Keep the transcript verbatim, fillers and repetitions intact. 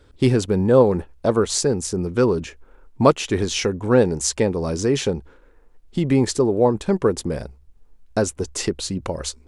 He has been known ever since in the village, much to his chagrin and scandalization, he being still a warm temperance man, as the tipsy parson.